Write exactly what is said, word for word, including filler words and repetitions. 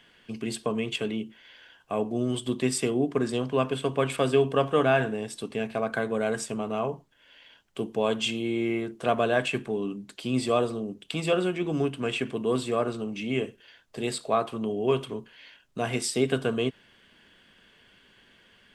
principalmente ali alguns do T C U, por exemplo, a pessoa pode fazer o próprio horário, né? Se tu tem aquela carga horária semanal, tu pode trabalhar tipo quinze horas num... quinze horas eu digo muito, mas tipo doze horas num dia, três quatro no outro. Na receita também